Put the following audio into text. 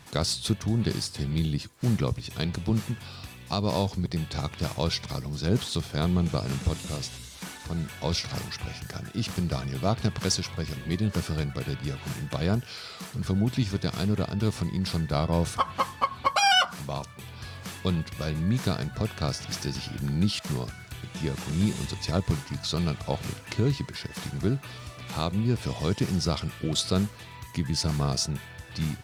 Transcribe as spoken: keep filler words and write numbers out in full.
Gast zu tun, der ist terminlich unglaublich eingebunden, aber auch mit dem Tag der Ausstrahlung selbst, sofern man bei einem Podcast von Ausstrahlung sprechen kann. Ich bin Daniel Wagner, Pressesprecher und Medienreferent bei der Diakon in Bayern und vermutlich wird der ein oder andere von Ihnen schon darauf warten. Und weil Mika ein Podcast ist, der sich eben nicht nur mit Diakonie und Sozialpolitik, sondern auch mit Kirche beschäftigen will, haben wir für heute in Sachen Ostern gewissermaßen die